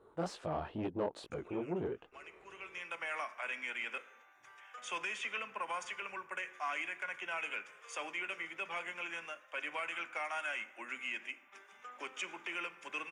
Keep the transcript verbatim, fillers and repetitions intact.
Thus far, he had not spoken a word. മണിക്കൂറുകൾ നീണ്ട മേള അരങ്ങേറിയത്. സ്വദേശികളും പ്രവാസികളും ഉൾപ്പെടെ ആയിരക്കണക്കിന് ആളുകൾ സൗദിയുടെ വിവിധ ഭാഗങ്ങളിൽ നിന്ന് പരിപാടികൾ കാണാനായി ഒഴുകിയെത്തി. കൊച്ചുകുട്ടികളും മുതിർന്ന